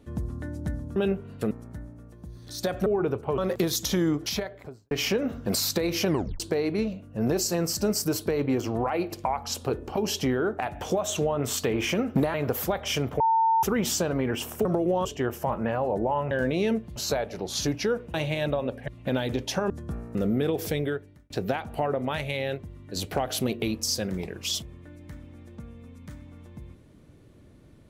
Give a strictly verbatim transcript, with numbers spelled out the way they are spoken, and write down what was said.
Step four to the post is to check position and station this baby. In this instance, this baby is right occiput posterior at plus one station. Now deflection point three centimeters. Number one, posterior fontanelle along perineum, sagittal suture. My hand on the and I determine the middle finger to that part of my hand is approximately eight centimeters.